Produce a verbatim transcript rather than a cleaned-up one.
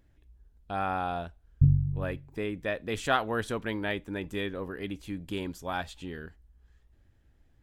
Uh, like they that they shot worse opening night than they did over eighty-two games last year.